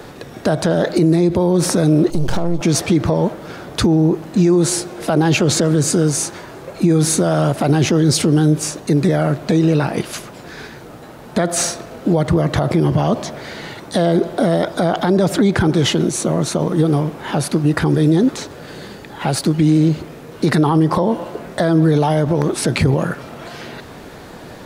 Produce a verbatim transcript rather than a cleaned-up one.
that uh, enables and encourages people to use financial services, use uh, financial instruments in their daily life. That's what we are talking about. And uh, uh, under three conditions also, you know, has to be convenient, has to be economical, and reliable, secure.